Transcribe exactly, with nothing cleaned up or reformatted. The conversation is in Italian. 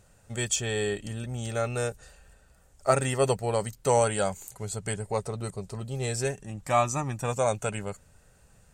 Invece il Milan arriva dopo la vittoria, come sapete, quattro a due contro l'Udinese in casa, mentre l'Atalanta arriva